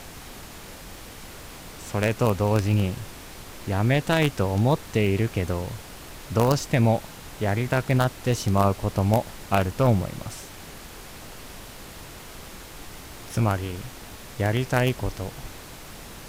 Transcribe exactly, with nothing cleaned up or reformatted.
それと同時に、やめたいと思っているけど、どうしてもやりたくなってしまうこともあると思います。つまり、やりたいこと、